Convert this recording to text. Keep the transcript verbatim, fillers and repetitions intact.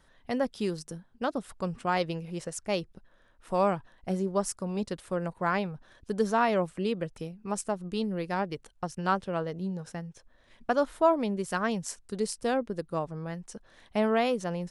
and accused not of contriving his escape, for, as he was committed for no crime, the desire of liberty must have been regarded as natural and innocent, but of forming designs to disturb the government and raise an